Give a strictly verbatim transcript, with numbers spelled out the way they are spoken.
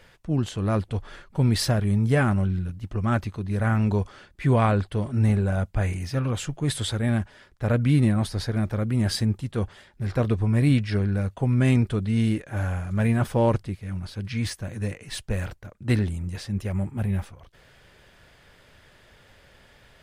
Pulso, l'alto commissario indiano, il diplomatico di rango più alto nel paese. Allora su questo Serena Tarabini, la nostra Serena Tarabini, ha sentito nel tardo pomeriggio il commento di uh, Marina Forti, che è una saggista ed è esperta dell'India. Sentiamo Marina Forti.